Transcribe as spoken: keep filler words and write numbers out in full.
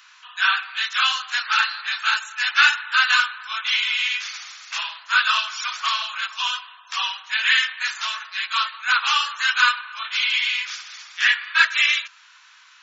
در نجات قلب خسته قد علم کنیم، با تلاش و کار خود خاطر فسردگان رها ز غم کنیم. همتی